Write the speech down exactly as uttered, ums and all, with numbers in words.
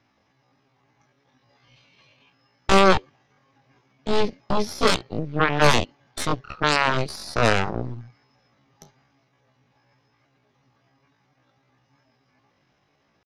It isn't right to cry so.